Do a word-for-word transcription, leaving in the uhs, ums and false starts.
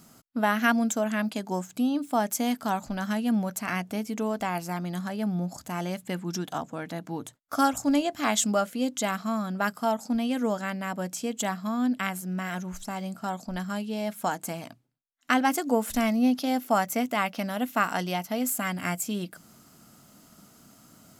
و همونطور هم که گفتیم فاتح کارخونه‌های متعددی رو در زمینه‌های مختلف به وجود آورده بود. کارخونه پشم بافی جهان و کارخونه روغن نباتی جهان از معروف‌ترین کارخونه‌های فاتح. البته گفتنیه که فاتح در کنار فعالیت‌های صنعتی